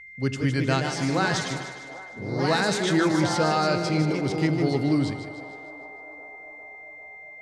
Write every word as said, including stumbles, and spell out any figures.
which we did not see last year. Last year, we saw a team that was capable of losing.